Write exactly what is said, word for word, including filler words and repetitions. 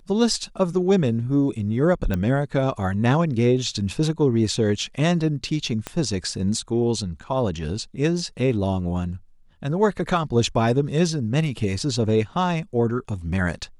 The list of the women who, in Europe and America, are now engaged in physical research and in teaching physics in schools and colleges is a long one, and the work accomplished by them is, in many cases, of a high order of merit.